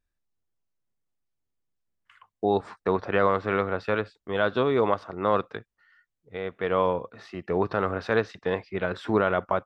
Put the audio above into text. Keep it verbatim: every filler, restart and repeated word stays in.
Uf, ¿te gustaría conocer los glaciares? Mira, yo vivo más al norte, eh, pero si te gustan los glaciares, sí tenés que ir al sur, a la, pa-